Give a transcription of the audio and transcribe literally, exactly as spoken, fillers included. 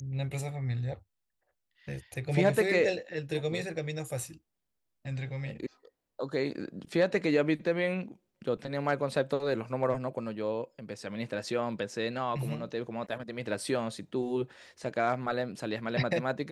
una empresa familiar. Este, como que Fíjate fue que, el, entre comillas, el camino fácil, entre comillas. ok, fíjate que yo a mí también, yo tenía un mal concepto de los números, ¿no? Cuando yo empecé administración, pensé, no, ¿cómo Ujú. no te, cómo te vas a meter en administración? Si tú sacabas mal en- salías mal en matemáticas,